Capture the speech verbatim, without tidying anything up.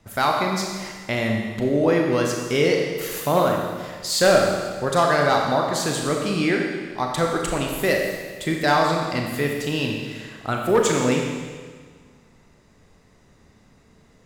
Falcons, and boy was it fun. So we're talking about Marcus's rookie year, October twenty-fifth, two thousand fifteen. Unfortunately,